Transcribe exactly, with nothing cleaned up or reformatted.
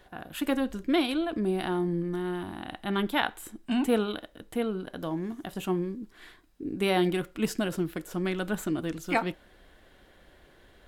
skickat ut ett mejl med en, en enkät mm. till, till dem, eftersom det är en grupp lyssnare som vi faktiskt har mejladresserna till. Så ja. vi